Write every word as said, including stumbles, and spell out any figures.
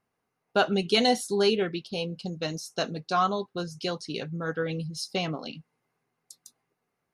But McGinnis later became convinced that MacDonald was guilty of murdering his family.